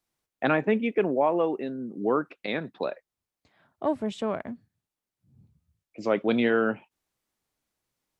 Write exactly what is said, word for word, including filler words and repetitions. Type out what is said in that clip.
And I think you can wallow in work and play. Oh, for sure. Because like when you're